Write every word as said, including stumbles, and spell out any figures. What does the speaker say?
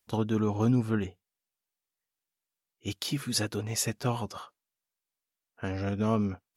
de le renouveler. « Et qui vous a donné cet ordre ?»« Un jeune homme